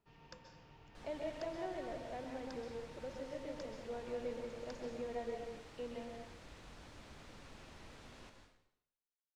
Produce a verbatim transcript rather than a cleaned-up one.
El retablo del altar mayor procede del santuario de Nuestra Señora del Henar.